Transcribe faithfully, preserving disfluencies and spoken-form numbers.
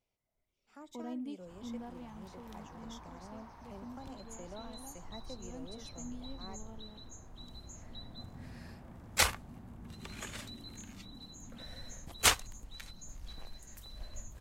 هرچند ویرایش طولانی به پژوهشگران امکان اطلاع از صحت ویرایش را می‌دهد،